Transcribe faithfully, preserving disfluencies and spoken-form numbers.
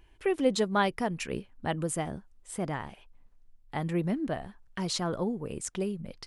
"Privilege of my country, mademoiselle," said I. "And remember, I shall always claim it."